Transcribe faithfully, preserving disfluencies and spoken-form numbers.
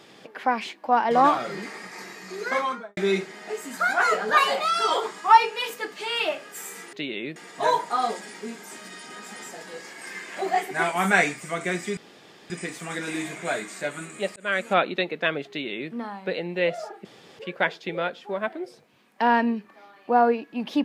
it crashed quite a lot. No. Come on, baby. This is great. I love it. Oh, I missed the pits. Do you? Oh, oh, oops. That's not so good. Oh, there's the now, pits. I'm eight. If I go through the pits, am I going to lose a place? Seven? Yes, at Mario Kart, you don't get damaged, do you? No. But in this, if you crash too much, what happens? Um, well, you keep